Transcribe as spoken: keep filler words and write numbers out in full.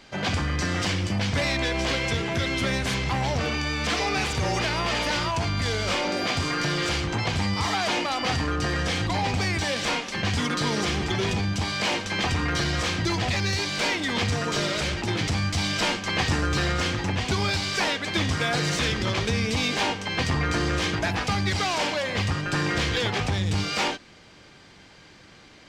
Baby, put the good dress on. Come on, let's go downtown, girl. All right, mama. Go on, baby. Do the boogaloo. Do anything you wanna do. Do it, baby. Do that sing-a-ling. That funky Broadway. Everything.